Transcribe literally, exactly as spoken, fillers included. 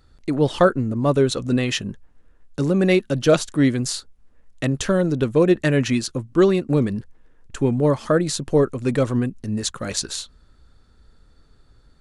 It will hearten the mothers of the nation, eliminate a just grievance, and turn the devoted energies of brilliant women to a more hearty support of the government in this crisis.